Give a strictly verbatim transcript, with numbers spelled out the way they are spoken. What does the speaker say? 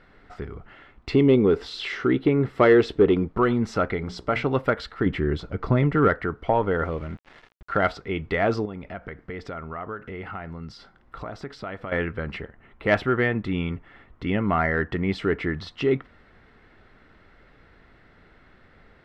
teeming with shrieking, fire-spitting, brain-sucking, special effects creatures, acclaimed director Paul Verhoeven crafts a dazzling epic based on Robert A. Heinlein's classic sci-fi adventure. Casper Van Dien, Dina Meyer, Denise Richards, Jake